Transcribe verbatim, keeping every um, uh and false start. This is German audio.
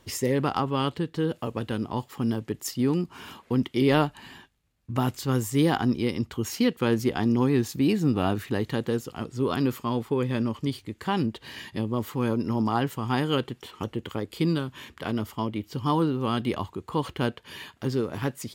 ich selber erwartete, aber dann auch von der Beziehung. Und er war zwar sehr an ihr interessiert, weil sie ein neues Wesen war. Vielleicht hat er so eine Frau vorher noch nicht gekannt. Er war vorher normal verheiratet, hatte drei Kinder mit einer Frau, die zu Hause war, die auch gekocht hat. Also er hat sich